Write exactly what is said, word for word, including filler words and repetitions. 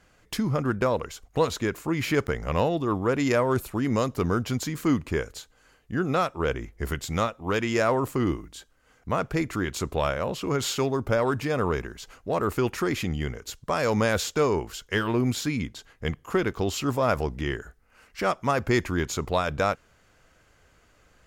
two hundred dollars, plus get free shipping on all their Ready Hour three-month emergency food kits. You're not ready if it's not Ready Hour Foods. My Patriot Supply also has solar power generators, water filtration units, biomass stoves, heirloom seeds, and critical survival gear. Shop my patriot supply dot com.